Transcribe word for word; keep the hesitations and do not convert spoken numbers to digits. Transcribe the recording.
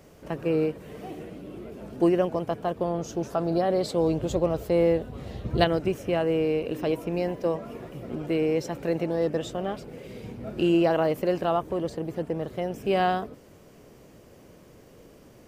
Hasta que pudieron contactar con sus familiares o incluso conocer la noticia del fallecimiento de esas treinta y nueve personas, y agradecer el trabajo de los servicios de emergencia.